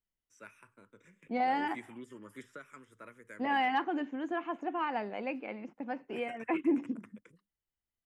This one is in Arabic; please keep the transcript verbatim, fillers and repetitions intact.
صحة. يعني لو في انا فلوس ومفيش صحة مش هتعرفي لا، تعملي يعني ده. اخد الفلوس اروح اصرفها على العلاج، يعني استفدت ايه يعني؟